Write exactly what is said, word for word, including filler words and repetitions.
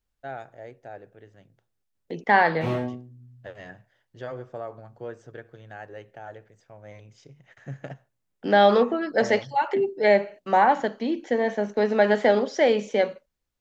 Tá, é a Itália, por exemplo. Itália. De- É. Já ouviu falar alguma coisa sobre a culinária da Itália, principalmente? Não, nunca ouvi. Eu sei que É. lá tem é, massa, pizza, né, essas coisas, mas assim, eu não sei se é.